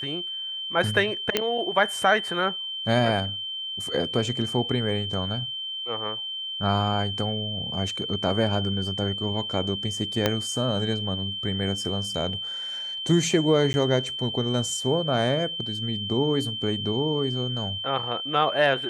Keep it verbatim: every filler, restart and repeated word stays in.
Sim. Mas Uhum. tem, tem o, o Whiteside, né? Acho É, que. é, tu acha que ele foi o primeiro então, né? Aham. Ah, então acho que eu tava errado mesmo, eu tava equivocado. Eu pensei que era o San Andreas, mano, o primeiro a ser lançado. Tu chegou a jogar, tipo, quando lançou na época, dois mil e dois, um Play dois ou não? Aham. Não, é,